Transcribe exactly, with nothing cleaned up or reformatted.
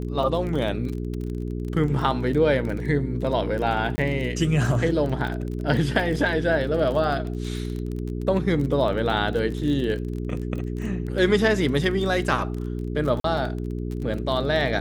เราต้องเหมือนพึมพำไปด้วยเหมือนฮึมตลอดเวลาให้จริงเหรอให้ลมหายเออใช่ใช่ใช่แล้วแบบว่าต้องฮึมตลอดเวลาโดยที่เอ้ยไม่ใช่สิไม่ใช่วิ่งไล่จับเป็นแบบว่าเหมือนตอนแรกอะ